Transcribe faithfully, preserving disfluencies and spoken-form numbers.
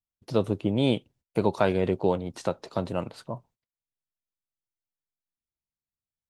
ってた時に、結構海外旅行に行ってたって感じなんですか？